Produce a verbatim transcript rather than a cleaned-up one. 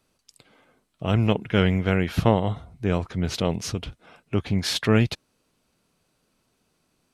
"I'm not going very far," the alchemist answered, looking straight